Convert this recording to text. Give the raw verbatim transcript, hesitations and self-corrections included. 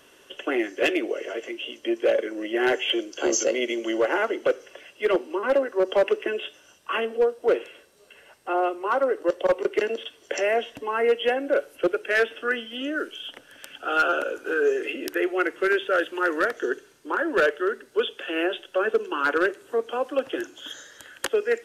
planned anyway. I think he did that in reaction to the meeting we were having. But, you know, moderate Republicans I work with. Uh, moderate Republicans passed my agenda for the past three years. Uh, the, he, they want to criticize my record. My record was passed by the moderate Republicans. So they're